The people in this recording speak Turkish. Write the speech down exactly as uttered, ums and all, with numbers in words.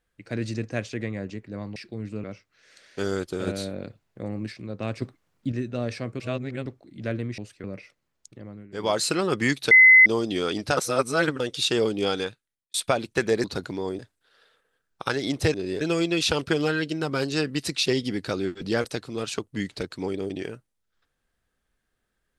Kalecileri Ter Stegen gelecek. Lewandowski oyuncular var. Evet evet. Ee, onun dışında daha çok daha şampiyonlar çok ilerlemiş olsuyorlar. Hemen öyle. E Barcelona büyük takımda oynuyor. Inter zaten sanki şey oynuyor hani. Süper Lig'de derin takımı oynuyor. Hani Inter'in oyunu Şampiyonlar Ligi'nde bence bir tık şey gibi kalıyor. Diğer takımlar çok büyük takım oyun oynuyor.